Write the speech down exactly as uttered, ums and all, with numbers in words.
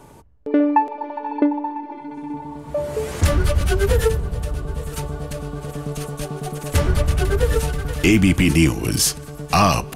ABP news आप